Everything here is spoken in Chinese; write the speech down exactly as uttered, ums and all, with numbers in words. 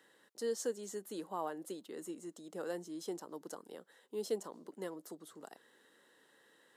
就是设计师自己画完自己觉得自己是 detail， 但其实现场都不长那样，因为现场那样做不出来。